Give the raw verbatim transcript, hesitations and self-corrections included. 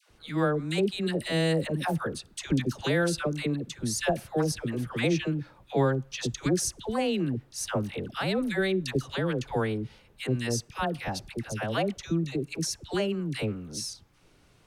you are making a, an effort to declare something, to set forth some information, or just to explain something. I am very declaratory in this podcast because I like to de- explain things.